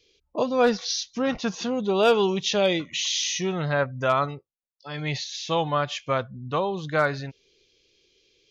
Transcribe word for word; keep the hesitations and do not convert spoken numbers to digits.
Although I sprinted through the level, which I shouldn't have done. I missed so much, but those guys in